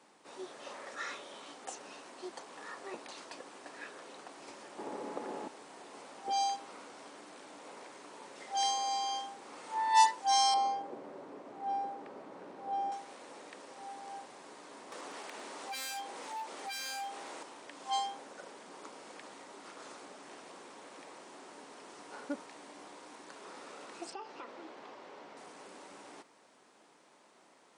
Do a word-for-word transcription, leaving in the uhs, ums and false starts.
Is that something?